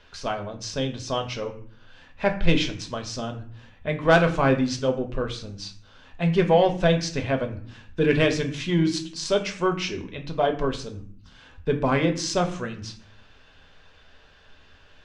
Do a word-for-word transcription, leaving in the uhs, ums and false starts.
Silence, saying to Sancho, "Have patience, my son, and gratify these noble persons, and give all thanks to heaven that it has infused such virtue into thy person, that by its sufferings